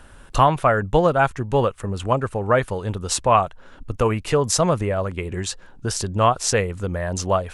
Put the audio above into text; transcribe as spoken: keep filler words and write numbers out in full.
Tom fired bullet after bullet from his wonderful rifle into the spot, but though he killed some of the alligators, this did not save the man's life.